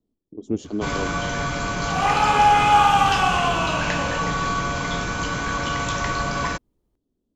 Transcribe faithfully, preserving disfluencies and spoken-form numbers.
بس مش انا خالص.